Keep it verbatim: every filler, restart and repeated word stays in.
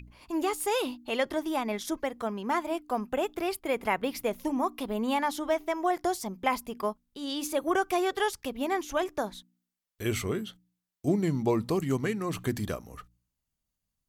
Ya sé, el otro día en el súper con mi madre compré tres Tetrabricks de zumo que venían a su vez envueltos en plástico y seguro que hay otros que vienen sueltos. Eso es, un envoltorio menos que tiramos.